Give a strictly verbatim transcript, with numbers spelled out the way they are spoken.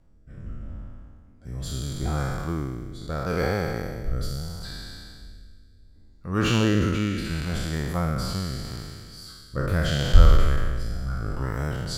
They also leave behind clues about the gay personality. Originally introduced to investigate violent serials by catching a perpetrator in a matter of great urgency.